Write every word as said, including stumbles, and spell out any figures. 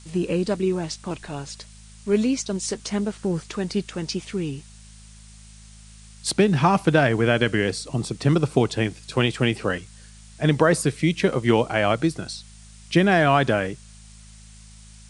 The A W S Podcast. Released on September fourth, twenty twenty-three. Spend half a day with A W S on September the fourteenth, twenty twenty-three, and embrace the future of your A I business. Gen A I Day